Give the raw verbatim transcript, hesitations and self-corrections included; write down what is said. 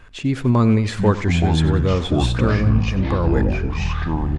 Chief among these fortresses were those of Stirling and Berwick.